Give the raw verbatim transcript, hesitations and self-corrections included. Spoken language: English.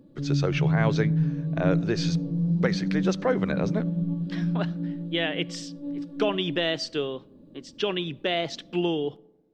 to social housing. Uh, this has basically just proven it, hasn't it? Well, yeah, it's it's Gonny Bairstow. It's Johnny Bairst Blow.